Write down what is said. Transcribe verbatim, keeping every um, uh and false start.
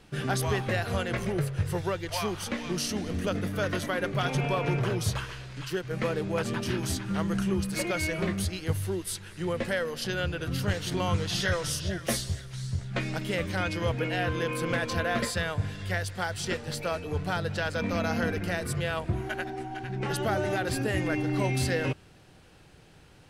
I spit that hundred proof for rugged troops who shoot and pluck the feathers right up out your bubble goose. You dripping, but it wasn't juice. I'm recluse, discussing hoops, eating fruits. You in peril, shit under the trench, long as Cheryl swoops. I can't conjure up an ad-lib to match how that sound. Cats pop shit then start to apologize. I thought I heard a cat's meow. It's probably got a sting like a coke sale.